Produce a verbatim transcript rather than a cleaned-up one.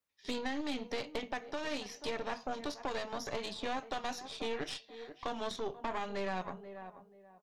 Finalmente, el pacto de izquierda Juntos Podemos eligió a Thomas Hirsch como su abanderado.